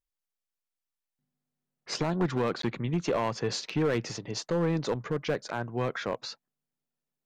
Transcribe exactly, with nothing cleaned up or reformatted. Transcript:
Slanguage works with community artists, curators and historians on projects and workshops.